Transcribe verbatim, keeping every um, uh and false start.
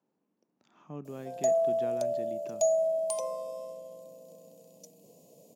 How do I get to Jalan Jelita?